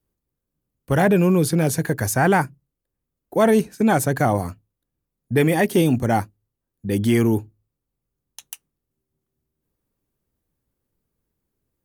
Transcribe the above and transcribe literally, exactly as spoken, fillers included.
Fura da nono suna saka kasala? Ƙwarai suna sakawa. Da me ake yin fura? Da gero.